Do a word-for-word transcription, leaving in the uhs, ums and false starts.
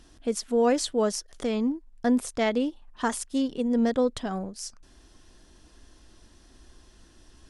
His voice was thin, unsteady, husky in the middle tones.